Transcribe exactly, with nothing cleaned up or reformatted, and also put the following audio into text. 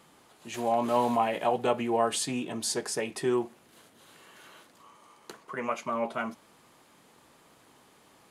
As you all know, my L W R C M six A two, pretty much my all-time